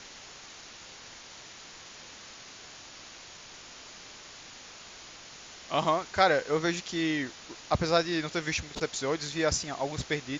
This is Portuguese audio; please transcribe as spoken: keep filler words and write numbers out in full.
Aham, cara, eu vejo que, apesar de não ter visto muitos episódios, vi assim alguns perdidos.